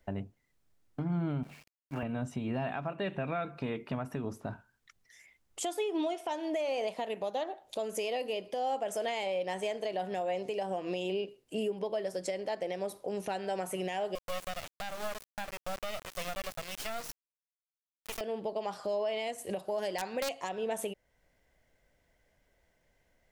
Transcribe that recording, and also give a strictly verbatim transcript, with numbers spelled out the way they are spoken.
Dale. Mm, bueno, sí, dale. Aparte de terror, ¿qué, qué más te gusta? Yo soy muy fan de, de Harry Potter. Considero que toda persona que nacida entre los noventa y los dos mil y un poco los ochenta tenemos un fandom asignado que son un poco más jóvenes, los Juegos del Hambre. A mí me asignaron